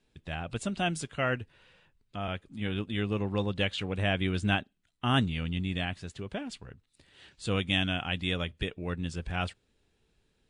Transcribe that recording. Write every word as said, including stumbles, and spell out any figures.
that. But sometimes the card, uh, your your little Rolodex or what have you, is not on you, and you need access to a password. So again, an idea like Bitwarden is a password